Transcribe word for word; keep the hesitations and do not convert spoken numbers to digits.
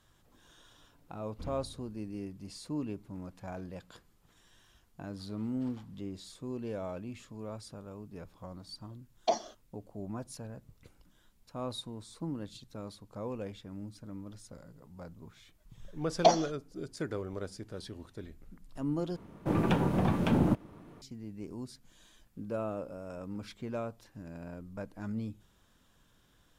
او تاسو د د سولې په متعلق زموږ د سولې عالی شورا سره او د افغانستان حکومت سره تاسو څومره چې تاسو کولای شئ موږ سره مرسته باید وشي. مثلا څه ډول مرستې تاسو غوښتلې؟ چې د اوس دا مشکلات بد امني